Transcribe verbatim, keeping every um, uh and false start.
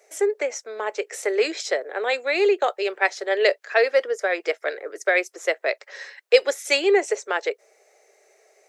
isn't this magic solution? And I really got the impression, and look, COVID was very different. It was very specific. It was seen as this magic